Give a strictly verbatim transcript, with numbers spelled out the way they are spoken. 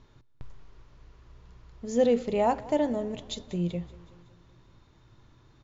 взрыв реактора номер четыре